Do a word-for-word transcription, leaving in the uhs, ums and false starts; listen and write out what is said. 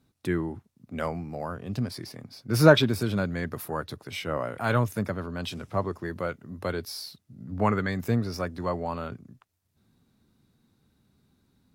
do no more intimacy scenes. This is actually a decision I'd made before I took the show. I, I don't think I've ever mentioned it publicly, but but it's one of the main things is like, do I want to